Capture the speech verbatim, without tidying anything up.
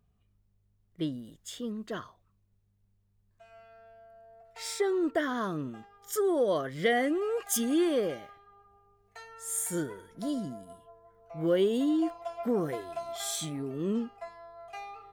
李清照。生当作人杰，死亦为鬼雄。